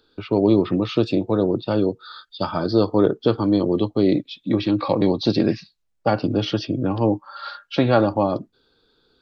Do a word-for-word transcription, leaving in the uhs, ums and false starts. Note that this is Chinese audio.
说我有什么事情，或者我家有小孩子，或者这方面我都会优先考虑我自己的家庭的事情，然后剩下的话